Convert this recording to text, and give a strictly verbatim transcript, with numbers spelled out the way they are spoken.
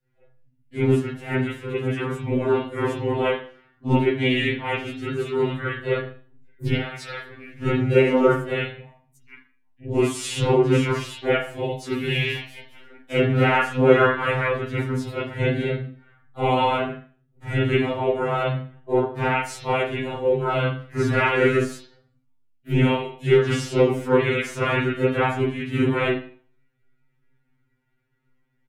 It was intended for the there's more, there's more like, look at me, I just did this really great thing. Yeah, exactly. The Naylor thing was so disrespectful to me, and that's where I have a difference of opinion on hitting a home run or bat spiking a home run, because that is, you know, you're just so friggin' excited that that's what you do, right?